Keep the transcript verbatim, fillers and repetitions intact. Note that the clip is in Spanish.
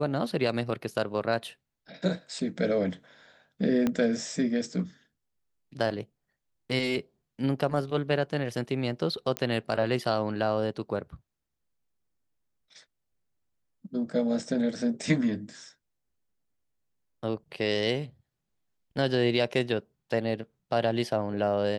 Bueno, sería mejor que estar borracho. Sí, pero bueno. Eh, entonces sigues tú. Dale. Eh, nunca más volver a tener sentimientos o tener paralizado un lado de tu cuerpo. Nunca más tener sentimientos. Ok. No, yo diría que yo tener paralizado un lado